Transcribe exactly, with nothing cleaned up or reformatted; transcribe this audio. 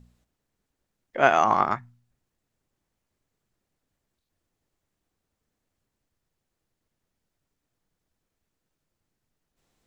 ก็อ๋อ